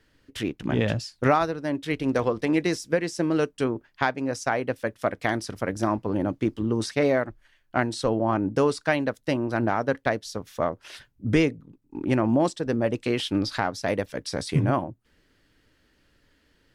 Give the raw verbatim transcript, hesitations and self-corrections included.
treatment yes. rather than treating the whole thing. It is very similar to having a side effect for cancer, for example. You know, people lose hair and so on. Those kind of things and other types of uh, big, you know, most of the medications have side effects, as you mm-hmm. know.